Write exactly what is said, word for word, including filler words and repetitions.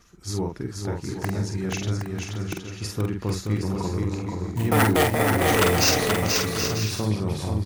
złotych. Z takich pieniędzy jeszcze, jeszcze w historii polskiej bankowej nie było. Oni sądzą